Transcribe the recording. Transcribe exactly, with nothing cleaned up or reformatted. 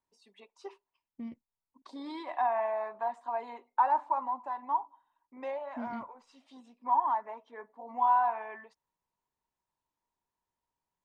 subjectif, mmh. qui euh, va se travailler à la fois mentalement, mais mmh. euh, aussi physiquement, avec, pour moi, euh, le